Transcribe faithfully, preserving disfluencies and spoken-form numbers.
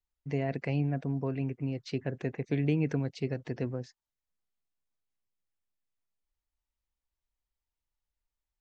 दे यार, कहीं ना तुम बॉलिंग इतनी अच्छी करते थे, फील्डिंग ही तुम अच्छी करते थे बस।